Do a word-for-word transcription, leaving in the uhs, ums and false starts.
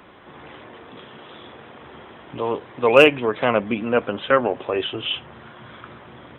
The, the legs were kind of beaten up in several places.